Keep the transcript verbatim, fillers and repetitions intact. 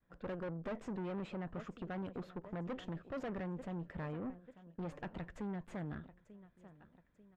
którego decydujemy się na poszukiwanie usług medycznych poza granicami kraju, jest atrakcyjna cena.